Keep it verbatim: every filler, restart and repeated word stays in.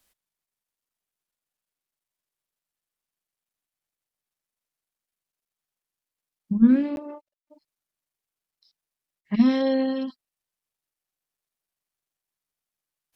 うーん。へえ。